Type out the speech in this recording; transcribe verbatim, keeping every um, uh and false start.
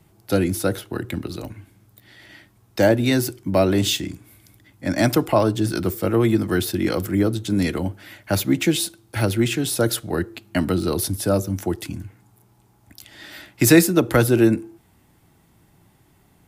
studying sex work in Brazil. Thaddeus Baleschi, an anthropologist at the Federal University of Rio de Janeiro, has researched, has researched sex work in Brazil since two thousand fourteen. He says that the president